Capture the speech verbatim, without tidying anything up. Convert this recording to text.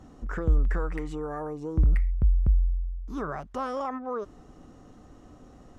Cream cookies you always eat. You a damn witch.